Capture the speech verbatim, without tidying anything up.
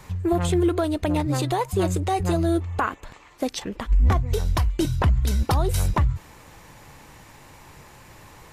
В общем, в любой непонятной ситуации я всегда делаю пап. Зачем-то. Папи, папи, папи, бойс, папи.